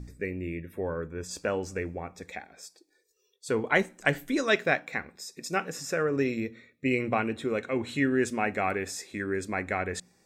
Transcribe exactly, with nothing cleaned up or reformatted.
they need for the spells they want to cast. So I I feel like that counts. It's not necessarily being bonded to like, oh, here is my goddess, here is my goddess.